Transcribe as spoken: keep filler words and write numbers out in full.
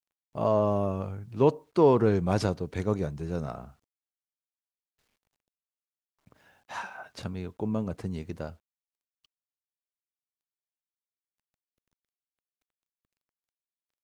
어, 로또를 맞아도 백억이 안 되잖아. 하, 참 이거 꿈만 같은 얘기다.